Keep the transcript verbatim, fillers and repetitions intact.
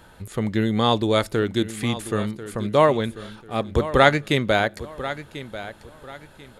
from Grimaldo after a good feed from from Darwin, uh, but Braga came back.